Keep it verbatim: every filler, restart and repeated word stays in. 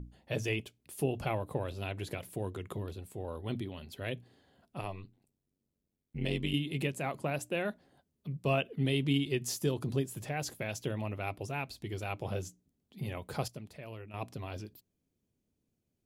has eight full power cores, and I've just got four good cores and four wimpy ones, right? Um, maybe it gets outclassed there, but maybe it still completes the task faster in one of Apple's apps because Apple has, you know, custom tailored and optimized it